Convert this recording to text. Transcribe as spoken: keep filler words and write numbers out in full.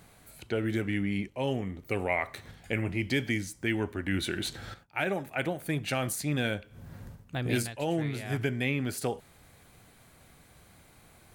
W W E owned The Rock, and when he did these, they were producers. I don't. I don't think John Cena I mean, is owned. True, yeah. The name is still.